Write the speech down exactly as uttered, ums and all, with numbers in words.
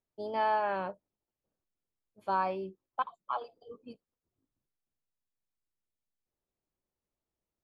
Nina vai passar ali pelo